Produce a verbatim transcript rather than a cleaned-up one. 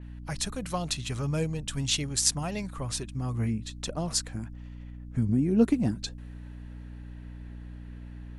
I took advantage of a moment when she was smiling across at Marguerite to ask her, "Whom are you looking at?"